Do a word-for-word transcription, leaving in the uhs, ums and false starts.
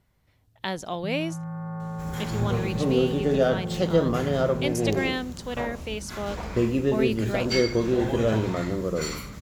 As always, if you want to reach me, you can find me on Instagram, Twitter, Facebook, or you can write me.